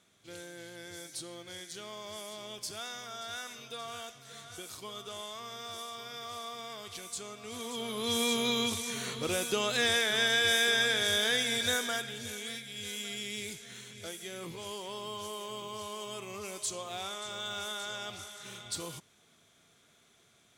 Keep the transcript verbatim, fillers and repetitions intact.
تو نجاتم داد به خدا که تو نور دو عین منی. اگه هر تو ام تو